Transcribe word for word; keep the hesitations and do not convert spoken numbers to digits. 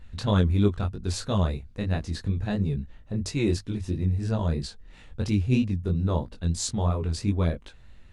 For a time he looked up at the sky, then at his companion, and tears glittered in his eyes, but he heeded them not and smiled as he wept.